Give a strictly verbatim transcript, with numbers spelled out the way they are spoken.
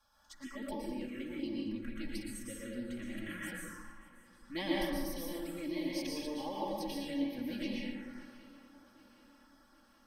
Cultivated amine produced instead of glutamic acid. Now, the cell D N A stores all of its genetic information